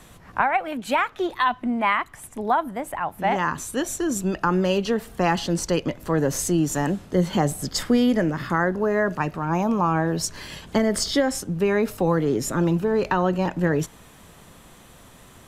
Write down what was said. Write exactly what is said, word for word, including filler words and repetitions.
All right, we have Jackie up next. Love this outfit. Yes, this is a major fashion statement for the season. It has the tweed and the hardware by Brian Lars, and it's just very forties. I mean, very elegant, very